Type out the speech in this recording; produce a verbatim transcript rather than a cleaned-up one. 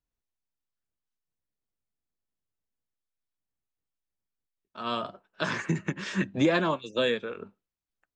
اه دي انا وانا صغير.